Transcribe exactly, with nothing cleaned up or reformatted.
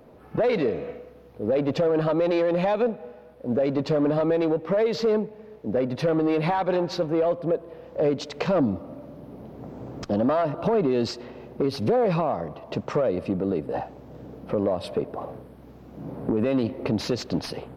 They do. They determine how many are in heaven, and they determine how many will praise Him, and they determine the inhabitants of the ultimate age to come. And my point is, it's very hard to pray, if you believe that, for lost people with any consistency.